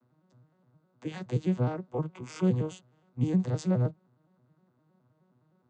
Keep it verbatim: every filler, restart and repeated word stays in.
Déjate llevar por tus sueños, mientras la naturaleza